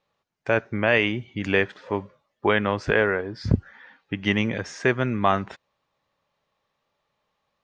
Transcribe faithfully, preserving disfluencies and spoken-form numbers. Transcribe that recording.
That May he left for Buenos Aires, beginning a seven-month